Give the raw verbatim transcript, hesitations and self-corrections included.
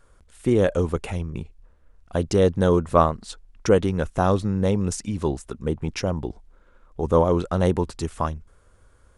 Fear overcame me. I dared no advance, dreading a thousand nameless evils that made me tremble, although I was unable to define.